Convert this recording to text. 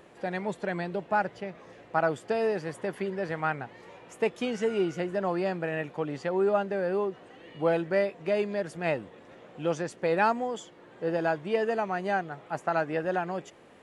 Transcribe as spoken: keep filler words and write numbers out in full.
Tenemos tremendo parche para ustedes este fin de semana. Este quince y dieciséis de noviembre en el Coliseo Iván de Bedú vuelve Gamers Med. Los esperamos desde las diez de la mañana hasta las diez de la noche.